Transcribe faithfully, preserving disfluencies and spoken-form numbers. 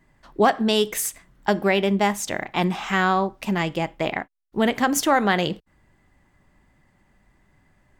What makes a great investor, and how can I get there? When it comes to our money,